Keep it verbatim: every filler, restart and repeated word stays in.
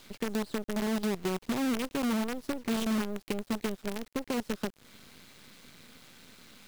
इसके दूसरों को ये देखना है कि माहौल से ग्रीन हाउस गैसों के अखराज को कैसे खत्म